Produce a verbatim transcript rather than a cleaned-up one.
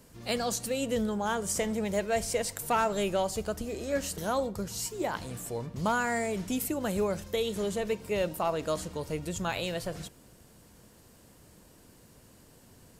En als tweede normale sentiment hebben wij Cesc Fabregas. Ik had hier eerst Raúl Garcia in vorm, maar die viel mij heel erg tegen. Dus heb ik uh, Fabregas gekocht. Heeft dus maar één wedstrijd gespeeld.